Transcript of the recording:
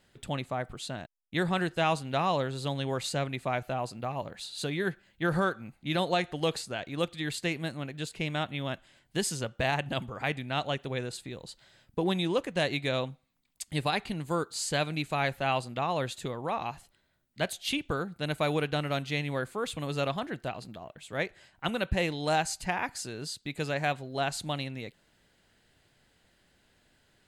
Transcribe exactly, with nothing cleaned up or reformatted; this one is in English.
twenty-five percent. Your one hundred thousand dollars is only worth seventy-five thousand dollars. So you're you're hurting. You don't like the looks of that. You looked at your statement when it just came out and you went, this is a bad number. I do not like the way this feels. But when you look at that, you go, if I convert seventy-five thousand dollars to a Roth, that's cheaper than if I would have done it on January first when it was at one hundred thousand dollars, right? I'm going to pay less taxes because I have less money in the account.